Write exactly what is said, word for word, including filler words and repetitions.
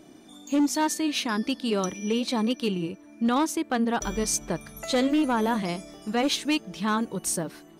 हिंसा से शांति की ओर ले जाने के लिए नौ से पंद्रह अगस्त तक चलने वाला है वैश्विक ध्यान उत्सव।